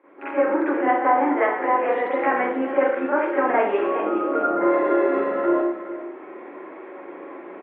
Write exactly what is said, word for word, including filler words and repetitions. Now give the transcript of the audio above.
Przebudów na Sarenza sprawia, że czekamy z niecierpliwością na jesień.